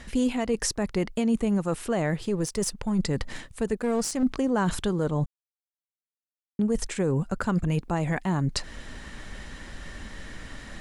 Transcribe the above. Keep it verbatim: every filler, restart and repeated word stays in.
If he had expected anything of a flare, he was disappointed, for the girl simply laughed a little and withdrew, accompanied by her aunt.